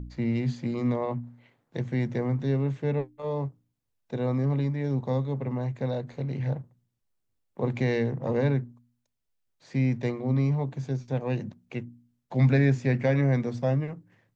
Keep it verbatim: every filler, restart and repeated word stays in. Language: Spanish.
Sí, sí, no. Definitivamente yo prefiero tener un hijo lindo y educado que permanezca la que elija. Porque, a ver, si tengo un hijo que se desarrolla, que cumple dieciocho años en dos años,